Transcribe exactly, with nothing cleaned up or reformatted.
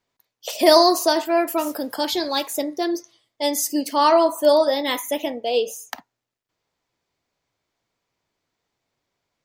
Hill suffered from concussion-like symptoms, and Scutaro filled in at second base.